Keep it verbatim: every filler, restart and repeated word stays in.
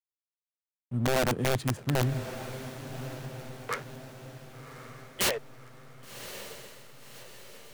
Board eighty-three.